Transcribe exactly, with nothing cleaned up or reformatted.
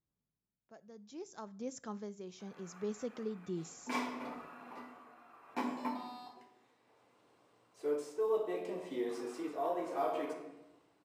But the gist of this conversation is basically this. So it's still a bit confused. It sees all these objects